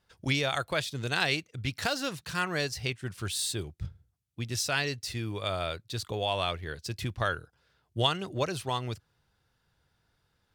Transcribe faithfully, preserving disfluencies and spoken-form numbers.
We uh, our question of the night, because of Conrad's hatred for soup, we decided to uh, just go all out here. It's a two-parter. One, what is wrong with